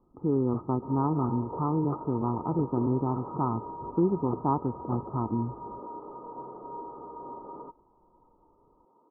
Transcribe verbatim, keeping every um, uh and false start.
Materials like nylon and polyester, while others are made out of soft, breathable fabrics like cotton.